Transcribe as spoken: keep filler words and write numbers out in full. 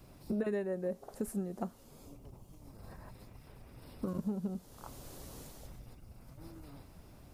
네네네네. 좋습니다.